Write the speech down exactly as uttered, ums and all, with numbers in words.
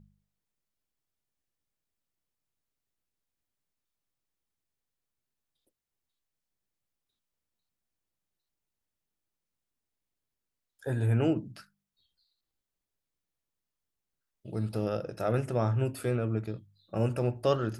الهنود. وانت اتعاملت مع هنود فين قبل كده؟ او انت مضطر